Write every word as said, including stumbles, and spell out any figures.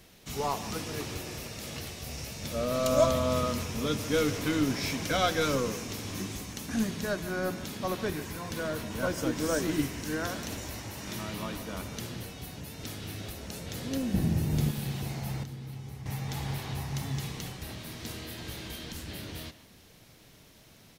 Wow, uh, let's go to Chicago. It has uh, jalapenos, you know, the yes, spicy I like. See. Yeah. I like that. Mm.